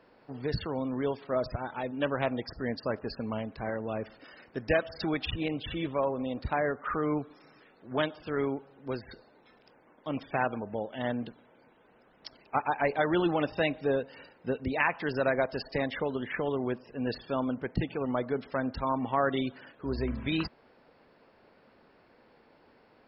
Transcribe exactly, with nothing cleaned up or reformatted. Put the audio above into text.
visceral and real for us. I, I've never had an experience like this in my entire life. The depths to which he and Chivo and the entire crew went through was unfathomable. And I, I, I really want to thank the, the, the actors that I got to stand shoulder to shoulder with in this film, in particular my good friend Tom Hardy, who is a beast.